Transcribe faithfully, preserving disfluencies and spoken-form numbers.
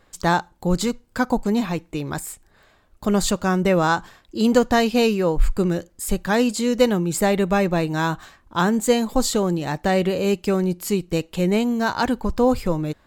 したごじゅっかこくに入っています。この書簡では、インド太平洋を含む世界中でのミサイル売買が安全保障に与える影響について懸念があることを表明。